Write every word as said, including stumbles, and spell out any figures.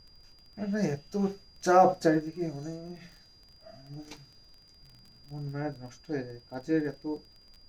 এত চাপ চারিদিকে, মানে মন মেজাজ নষ্ট হয়ে যায়, কাজের এত